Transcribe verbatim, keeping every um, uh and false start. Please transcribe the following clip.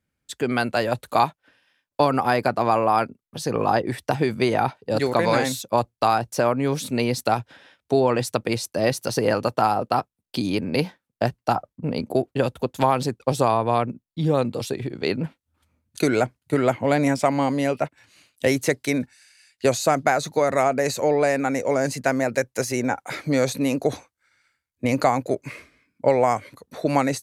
kaksikymmentä, jotka on aika tavallaan sillai yhtä hyviä, jotka vois ottaa, että se on just niistä puolista pisteistä sieltä täältä kiinni, että niin kuin jotkut vaan sit osaa vaan ihan tosi hyvin. Kyllä, kyllä. Olen ihan samaa mieltä. Ja itsekin jossain pääsykoeraadeissa olleena, niin olen sitä mieltä, että siinä myös niin, kuin, niin kauan kuin ollaan humanist,